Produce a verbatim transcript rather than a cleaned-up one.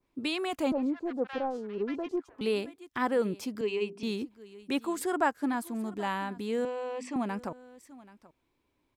बे मेथाइनि सोदोबफोरा ओरैबायदि थौले आरो ओंथि गैयै दि बेखौ सोरबा खोनासङोब्ला बेयो सोमोनांथाव।